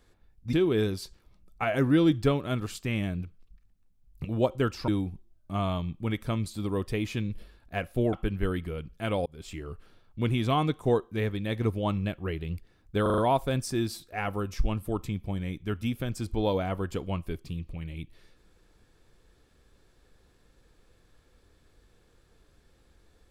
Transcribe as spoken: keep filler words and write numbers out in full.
The two is I really don't understand what they're trying to do um, when it comes to the rotation at four. Been very good at all this year. When he's on the court, they have a negative one net rating. Their offenses average one fourteen point eight. Their defense is below average at one fifteen point eight.